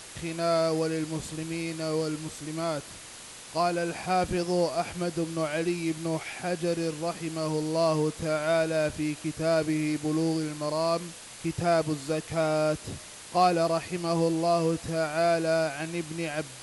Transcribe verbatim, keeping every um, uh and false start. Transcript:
لشيخنا وللمسلمين والمسلمات. قال الحافظ أحمد بن علي بن حجر رحمه الله تعالى في كتابه بلوغ المرام كتاب الزكاة، قال رحمه الله تعالى عن ابن عباس